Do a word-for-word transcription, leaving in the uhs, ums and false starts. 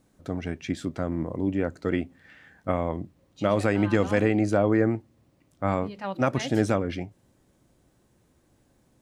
o tom, že či sú tam ľudia, ktorí uh, naozaj im ide o verejný záujem. Uh, na počte nezáleží.